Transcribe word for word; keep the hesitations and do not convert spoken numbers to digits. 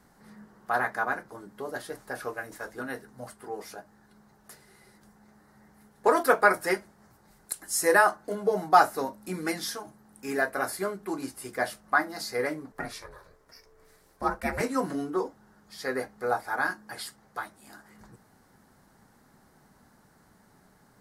para acabar con todas estas organizaciones monstruosas. Por otra parte, será un bombazo inmenso y la atracción turística a España será impresionante, porque medio mundo se desplazará a España.